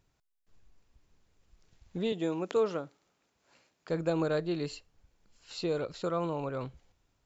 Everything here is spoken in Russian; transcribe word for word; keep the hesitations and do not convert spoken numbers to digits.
видео мы тоже когда мы родились все все равно умрем